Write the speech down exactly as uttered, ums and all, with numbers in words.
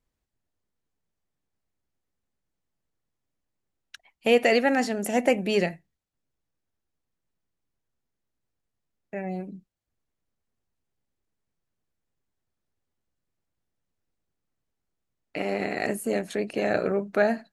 هي تقريبا عشان مساحتها كبيرة. تمام. آه، آسيا، أفريقيا، أوروبا.